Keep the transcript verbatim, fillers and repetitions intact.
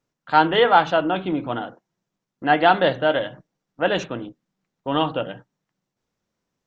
خنده وحشتناکی میکند. نگم بهتره. ولش کنی. گناه داره.